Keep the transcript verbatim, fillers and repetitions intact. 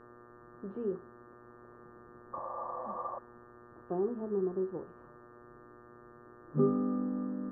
Gee. Finally had my mother's voice.